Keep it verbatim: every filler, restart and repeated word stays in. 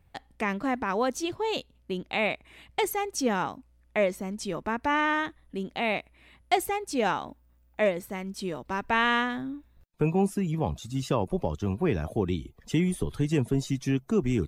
赶快把握机会，零二二三九二三九八八，零二二三九二三九八八。本公司以往之绩效不保证未来获利，且与所推荐分析之个别有